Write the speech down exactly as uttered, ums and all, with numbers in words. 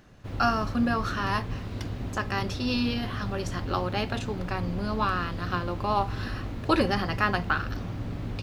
เอ่อคุณเบลคะจากการที่ทางบริษัทเราได้ประชุมกันเมื่อวานนะคะแล้วก็พูดถึงสถานการณ์ต่างๆ